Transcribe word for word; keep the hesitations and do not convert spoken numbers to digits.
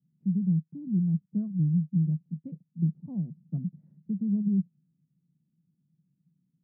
Il est dans tous les masters des universités de France. C'est aujourd'hui aussi